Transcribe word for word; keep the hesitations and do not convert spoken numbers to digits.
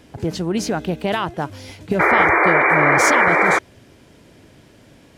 piacevolissima chiacchierata che ho fatto eh, sabato